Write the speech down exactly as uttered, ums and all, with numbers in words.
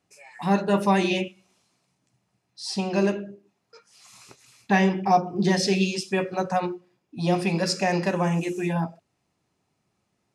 हर दफ़ा ये single time आप जैसे ही इस पे अपना थंब या फिंगर स्कैन करवाएंगे तो यहाँ